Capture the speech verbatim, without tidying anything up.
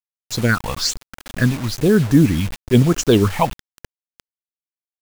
of Atlas, and it was their duty in which they were helpful